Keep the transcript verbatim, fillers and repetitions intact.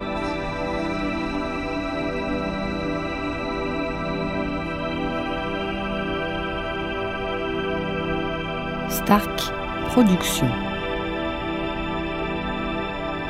Stark Productions.